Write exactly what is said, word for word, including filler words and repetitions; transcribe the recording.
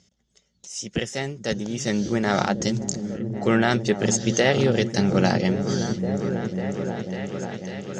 Si presenta divisa in due navate, con un ampio presbiterio rettangolare.